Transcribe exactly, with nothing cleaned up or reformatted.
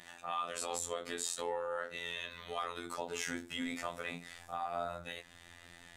Uh, there's also a good store in Waterloo called the Truth Beauty Company. Uh, they